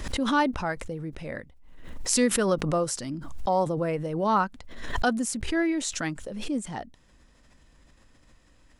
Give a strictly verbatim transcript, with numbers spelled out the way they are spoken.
To Hyde Park they repaired, Sir Philip boasting, all the way they walked, of the superior strength of his head.